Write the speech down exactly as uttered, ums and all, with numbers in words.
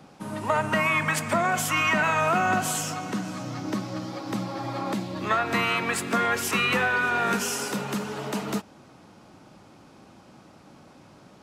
My name is Perseus. My name is Perseus.